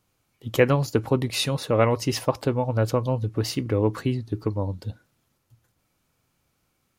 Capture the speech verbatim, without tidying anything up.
Les cadences de production se ralentissent fortement en attendant de possibles reprises de commandes.